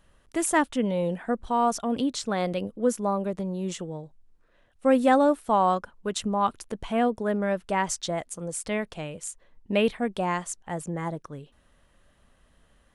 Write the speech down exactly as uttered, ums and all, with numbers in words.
This afternoon her pause on each landing was longer than usual, for a yellow fog, which mocked the pale glimmer of gas jets on the staircase, made her gasp asthmatically.